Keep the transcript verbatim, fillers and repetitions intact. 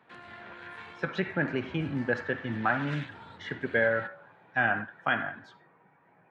Subsequently he invested in mining, ship repair and finance.